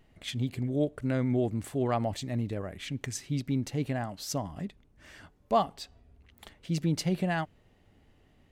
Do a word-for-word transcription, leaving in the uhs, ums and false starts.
He can walk no more than four amot in any direction because he's been taken outside, but he's been taken out